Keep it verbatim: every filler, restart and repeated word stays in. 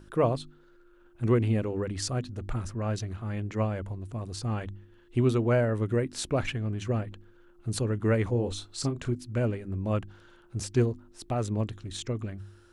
grass, and when he had already sighted the path rising high and dry upon the farther side, he was aware of a great splashing on his right, and saw a grey horse sunk to its belly in the mud and still spasmodically struggling.